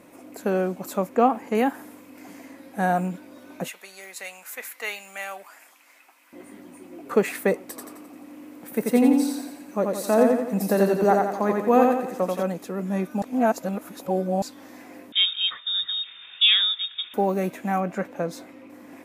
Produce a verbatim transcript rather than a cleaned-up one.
to what I've got here. Um, I should be using fifteen mil push fit fittings, like so, instead of the black pipe work, because obviously I need to remove more gas than the small ones. four litre an hour drippers.